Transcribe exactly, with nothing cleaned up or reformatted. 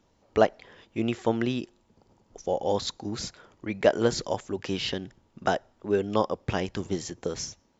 applied uniformly for all schools regardless of location but will not apply to visitors